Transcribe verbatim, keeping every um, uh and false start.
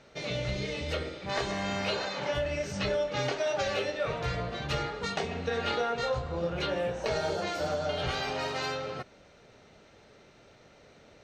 Acaricio mi cabello, intentando por desatar.